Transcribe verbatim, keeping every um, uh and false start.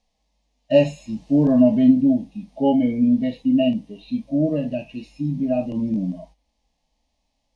Essi furono venduti come un investimento sicuro ed accessibile ad ognuno.